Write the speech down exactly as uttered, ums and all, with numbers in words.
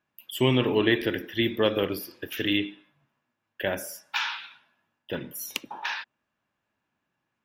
Sooner or later, three brothers, three Castans.